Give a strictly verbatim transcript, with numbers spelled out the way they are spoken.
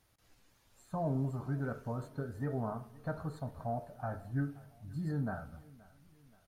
cent onze rue de la Poste, zéro un, quatre cent trente à Vieux-d'Izenave